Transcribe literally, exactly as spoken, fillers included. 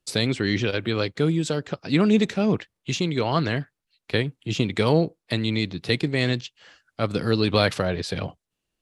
things where usually I'd be like, go use our code. You don't need a code. You just need to go on there. Okay. You just need to go and you need to take advantage of the early Black Friday sale.